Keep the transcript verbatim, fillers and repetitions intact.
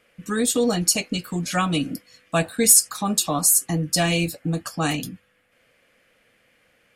Brutal and technical drumming by Chris Kontos and Dave McClain.